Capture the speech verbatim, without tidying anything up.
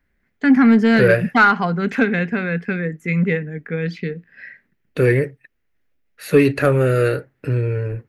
但他们真的留对下了好多特别特别特别经典的歌曲。对，所以他们嗯。